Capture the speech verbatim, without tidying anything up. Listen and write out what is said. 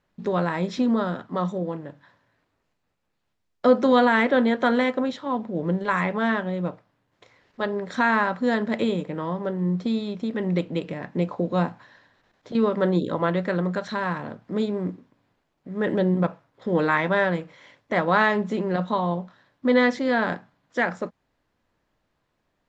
ตัวร้ายชื่อมามาโฮนอ่ะเออตัวร้ายตัวเนี้ยตอนแรกก็ไม่ชอบโหมันร้ายมากเลยแบบมันฆ่าเพื่อนพระเอกอะเนาะมันที่ที่มันเด็กๆอะในคุกอะที่ว่ามันหนีออกมาด้วยกันแล้วมันก็ฆ่าไม่มันมันแบบโหดร้ายมากเลยแต่ว่าจริงๆแล้วพอไม่น่าเชื่อจาก